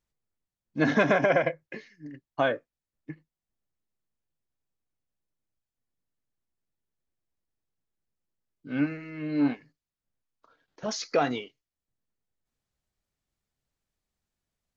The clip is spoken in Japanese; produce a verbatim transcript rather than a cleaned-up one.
はい。うーん。確かに。